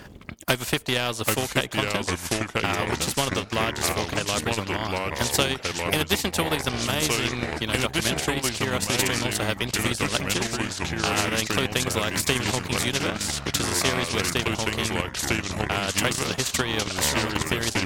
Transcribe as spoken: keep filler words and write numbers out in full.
over fifty hours of four K content, uh, which is one of the largest four K libraries online. And so, in addition to all these amazing, you know, documentaries, CuriosityStream also have interviews and lectures. Uh, they include things like Stephen Hawking's Universe, which is a series where Stephen Hawking uh, traces the history of astronomical theories and